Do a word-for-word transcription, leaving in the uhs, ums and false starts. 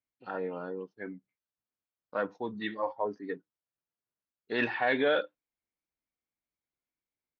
ايوه ايوه فهمت. طيب خد دي بقى وحاول تجيبها. ايه الحاجة